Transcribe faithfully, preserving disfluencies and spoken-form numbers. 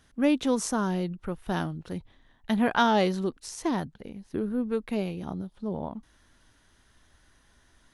Rachel sighed profoundly, and her eyes looked sadly through her bouquet on the floor.